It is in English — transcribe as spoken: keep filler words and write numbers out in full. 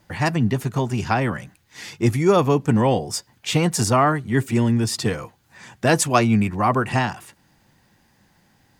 are having difficulty hiring. If you have open roles, chances are you're feeling this too. That's why you need Robert Half.